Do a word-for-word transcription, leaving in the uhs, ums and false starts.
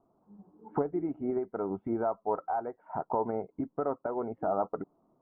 Fue dirigida y producida por Alex Jácome y protagonizada por